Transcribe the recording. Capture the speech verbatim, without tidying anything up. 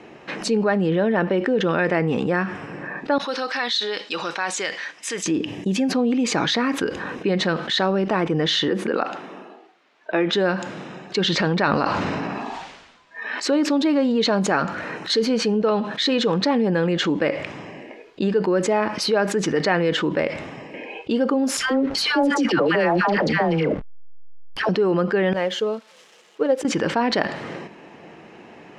尽管你仍然被各种二代碾压，但回头看时也会发现自己已经从一粒小沙子变成稍微大一点的石子了，而这就是成长了。所以从这个意义上讲，持续行动是一种战略能力储备。一个国家需要自己的战略储备，一个公司需要自己的未来发展战略。对我们个人来说，为了自己的发展，